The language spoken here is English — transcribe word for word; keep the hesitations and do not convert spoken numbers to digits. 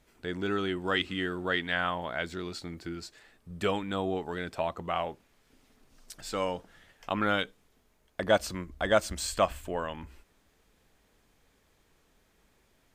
They literally right here, right now, as you're listening to this, don't know what we're going to talk about. So I'm going to, I got some, I got some stuff for them.